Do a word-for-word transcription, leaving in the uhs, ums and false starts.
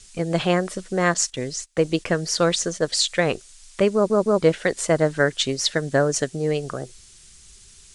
In the hands of masters, they become sources of strength. They will will a different set of virtues from those of New England.